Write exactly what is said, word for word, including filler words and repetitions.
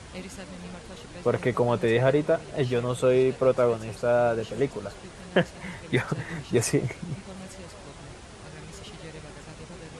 Porque como te dije ahorita, yo no soy protagonista de películas. yo, yo sí.